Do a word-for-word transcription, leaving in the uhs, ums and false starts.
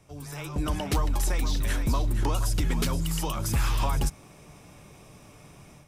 Hating on my rotation, more bucks, giving no fucks. Hard to